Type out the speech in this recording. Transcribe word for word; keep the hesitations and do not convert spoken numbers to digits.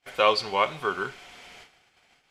one thousand watt inverter.